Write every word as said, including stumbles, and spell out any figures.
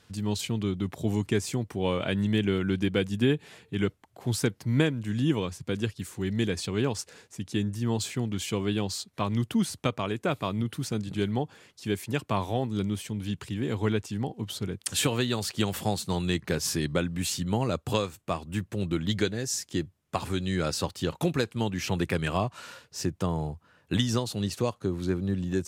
dimension de, de provocation pour euh, animer le, le débat d'idées. Et le concept même du livre, c'est pas dire qu'il faut aimer la surveillance, c'est qu'il y a une dimension de surveillance par nous tous, pas par l'État, par nous tous individuellement, qui va finir par rendre la notion de vie privée relativement obsolète. Surveillance qui en France n'en est qu'à ses balbutiements, la preuve par Dupont de Ligonnès, qui est parvenu à sortir complètement du champ des caméras. C'est en lisant son histoire que vous est venue l'idée de